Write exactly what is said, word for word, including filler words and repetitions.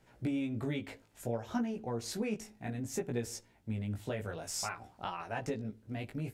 being Greek for honey or sweet, and insipidus meaning flavorless. Wow, ah, that didn't make me